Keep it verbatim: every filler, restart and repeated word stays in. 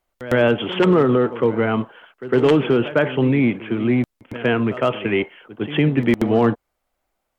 whereas a similar alert program for those who have special needs who leave family custody would seem to be warranted